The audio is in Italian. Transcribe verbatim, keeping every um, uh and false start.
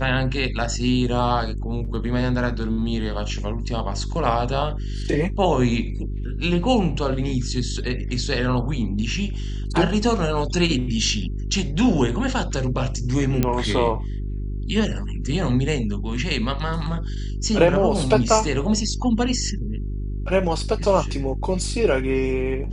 sai, anche la sera, che comunque prima di andare a dormire faccio fare l'ultima pascolata, Sì. poi le conto all'inizio e s- e- e s- erano quindici, al Sì. ritorno erano tredici, cioè due, come hai fatto a rubarti due Non lo mucche? so. Io veramente, io non mi rendo conto, cioè, ma, ma- ma sembra Remo, proprio un aspetta. mistero, come se scomparissero. Remo, Che aspetta un succede? attimo. Considera che